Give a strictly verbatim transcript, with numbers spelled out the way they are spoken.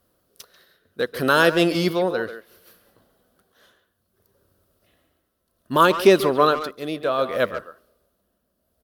They're conniving evil. They're... My kids will run up to any dog ever